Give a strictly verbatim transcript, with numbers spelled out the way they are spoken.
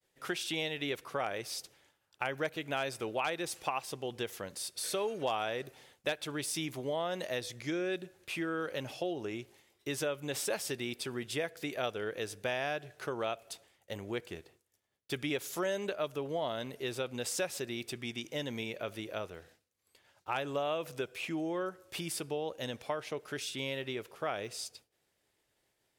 Christianity of Christ, I recognize the widest possible difference, so wide that to receive one as good, pure, and holy is of necessity to reject the other as bad, corrupt, and wicked. To be a friend of the one is of necessity to be the enemy of the other. I love the pure, peaceable, and impartial Christianity of Christ,